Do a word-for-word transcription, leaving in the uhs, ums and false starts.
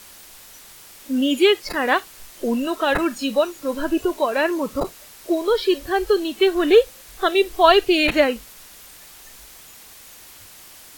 নিজের ছাড়া অন্য কারোর জীবন প্রভাবিত করার মতো কোনো সিদ্ধান্ত নিতে হলেই আমি ভয় পেয়ে যাই।